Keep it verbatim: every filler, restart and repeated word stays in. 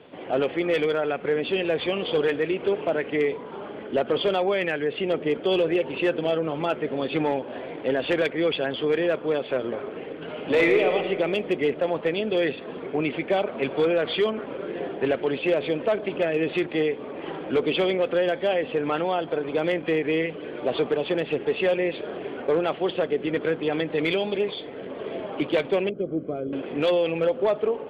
a los fines de lograr la prevención y la acción sobre el delito para que la persona buena, el vecino que todos los días quisiera tomar unos mates, como decimos en la selva criolla, en su vereda, pueda hacerlo. La idea básicamente que estamos teniendo es unificar el poder de acción de la Policía de Acción Táctica, es decir que lo que yo vengo a traer acá es el manual prácticamente de las operaciones especiales por una fuerza que tiene prácticamente mil hombres y que actualmente ocupa el nodo número cuatro